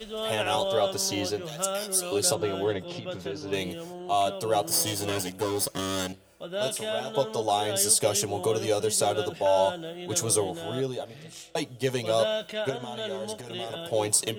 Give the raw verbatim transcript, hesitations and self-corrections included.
pan out throughout the season. That's absolutely something we're going to keep visiting uh, throughout the season as it goes on. Let's wrap up the Lions discussion. We'll go to the other side of the ball, which was a really, I mean, despite giving up good amount of yards, good amount of points in